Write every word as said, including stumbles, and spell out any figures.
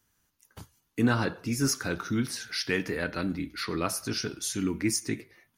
Innerhalb dieses Kalküls stellte er dann die scholastische Syllogistik